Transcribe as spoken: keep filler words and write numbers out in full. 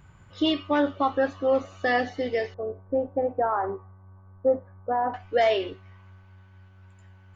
Keyport Public Schools serves students from pre-kindergarten through twelfth grade.